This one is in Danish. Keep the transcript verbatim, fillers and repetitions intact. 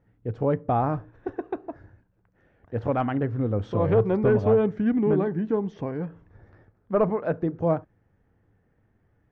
Jeg tror ikke bare... jeg tror, der er mange, der kan finde ud af at lave soja. Og her den anden dag, så er jeg en fire minutter lang video om soja. Hvad der på... At det, prøv at...